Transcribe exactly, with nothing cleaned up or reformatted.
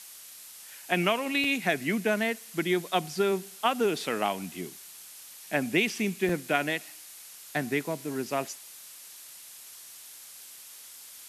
And not only have you done it, but you've observed others around you. And they seem to have done it, and they got the results